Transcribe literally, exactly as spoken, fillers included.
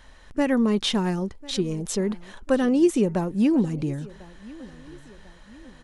"Better, my child," she answered, "but uneasy about you, my dear."